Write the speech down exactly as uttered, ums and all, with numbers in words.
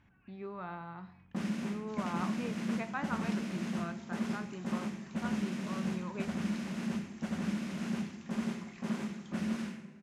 You are, you are. Okay, you can find somewhere to sit first. Like some simple, some simple meal. Okay.